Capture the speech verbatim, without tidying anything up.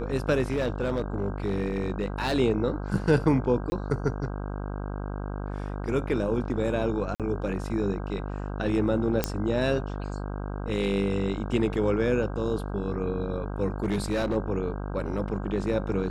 Es parecida al trama como que de Alien, ¿no? Un poco. Creo que la última era algo, algo parecido, de que alguien manda una señal eh, y tienen que volver a todos por, uh, por curiosidad, ¿no? Por, bueno, no por curiosidad, pero